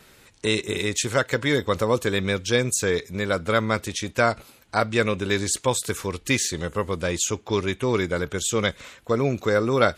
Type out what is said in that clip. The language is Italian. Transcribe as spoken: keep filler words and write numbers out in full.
e, e ci fa capire quante volte le emergenze nella drammaticità abbiano delle risposte fortissime proprio dai soccorritori, dalle persone qualunque. Allora